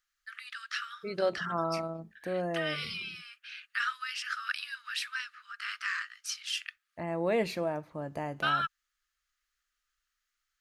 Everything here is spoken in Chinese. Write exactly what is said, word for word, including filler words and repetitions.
绿豆汤，对。对，然后我也是和，因为我是外婆带大的，其实。哎，我也是外婆带大的。